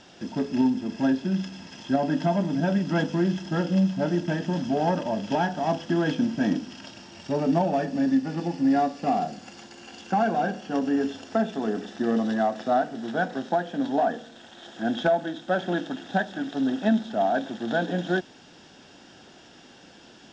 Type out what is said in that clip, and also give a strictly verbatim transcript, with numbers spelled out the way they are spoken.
Equipped rooms or places shall be covered with heavy draperies, curtains, heavy paper, board, or black obscuration paint, so that no light may be visible from the outside. Skylights shall be especially obscured on the outside to prevent reflection of light, and shall be specially protected from the inside to prevent injury.